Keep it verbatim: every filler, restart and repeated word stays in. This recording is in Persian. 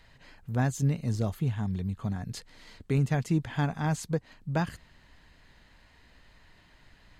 وزن اضافی حمل می کنند. به این ترتیب هر اسب بخت